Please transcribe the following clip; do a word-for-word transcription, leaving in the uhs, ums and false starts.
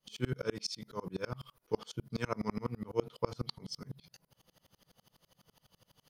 Monsieur Alexis Corbière, pour soutenir l'amendement numéro trois cent trente-cinq.